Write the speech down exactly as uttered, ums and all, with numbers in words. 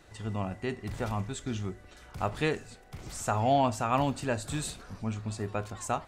tirer dans la tête et de faire un peu ce que je veux. Après, ça, rend, ça ralentit l'astuce. Donc moi, je ne vous conseille pas de faire ça.